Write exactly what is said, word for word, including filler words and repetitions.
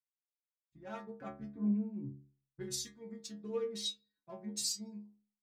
Tiago capítulo um, versículo vinte e dois ao vinte e cinco.